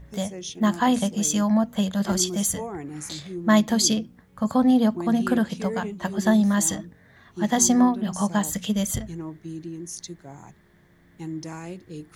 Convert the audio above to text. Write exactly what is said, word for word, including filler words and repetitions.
で長い歴史を持っている都市です。毎年、ここに旅行に来る人がたくさんいます。私も旅行が好きです。